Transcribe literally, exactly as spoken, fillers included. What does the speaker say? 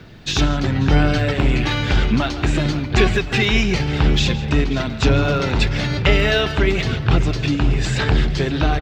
Shining bright, my eccentricity, she did not judge every puzzle piece. Felt like